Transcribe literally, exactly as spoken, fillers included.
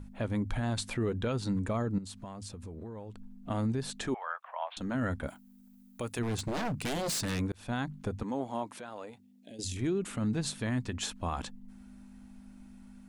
having passed through a dozen garden spots of the world on this tour across America. But there is no gainsaying the fact that the Mohawk Valley, as viewed from this vantage spot,